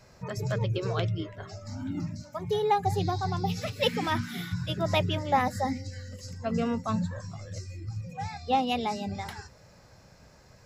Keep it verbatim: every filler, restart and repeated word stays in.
Tapos patikim mo kay Tita. Kunti lang kasi baka mamaya hindi ko ma hindi ko type yung lasa. Lagyan mo pang suka ulit. Yan, yan lang, yan lang.